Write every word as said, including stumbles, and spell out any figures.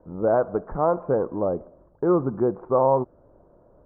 that the content, like, it was a good song.